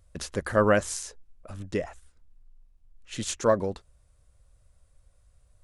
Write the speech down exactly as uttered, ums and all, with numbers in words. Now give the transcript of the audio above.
It's the caress of death. She struggled.